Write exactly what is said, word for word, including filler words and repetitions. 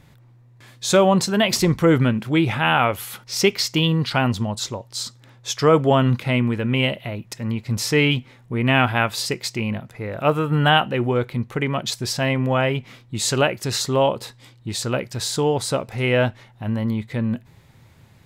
So on to the next improvement. We have sixteen transmod slots. Strobe one came with a mere eight, and you can see we now have sixteen up here. Other than that, they work in pretty much the same way. You select a slot, you select a source up here, and then you can